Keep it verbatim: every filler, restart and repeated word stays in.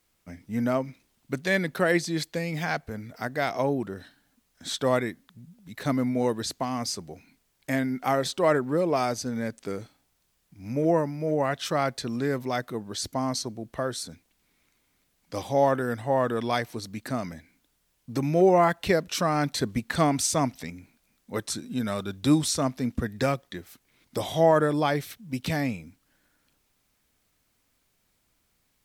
you know. But then the craziest thing happened. I got older, started becoming more responsible. And I started realizing that the more and more I tried to live like a responsible person, the harder and harder life was becoming. The more I kept trying to become something or to, you know, to do something productive, the harder life became.